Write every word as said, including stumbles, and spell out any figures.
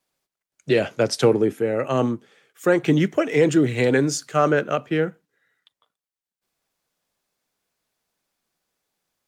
Yeah, that's totally fair. Um, Frank, can you put Andrew Hannon's comment up here?